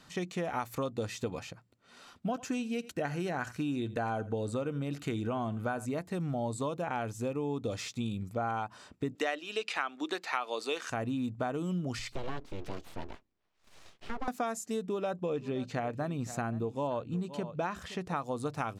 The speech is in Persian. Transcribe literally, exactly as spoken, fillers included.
میشه که افراد داشته باشن. ما توی یک دهه اخیر در بازار ملک ایران وضعیت مازاد عرضه رو داشتیم و به دلیل کمبود تقاضای خرید برای اون مشکلات ایجاد شده. هدف اصلی دولت با اجرایی کردن این صندوق‌ها اینه که بخش تقاضا تقویت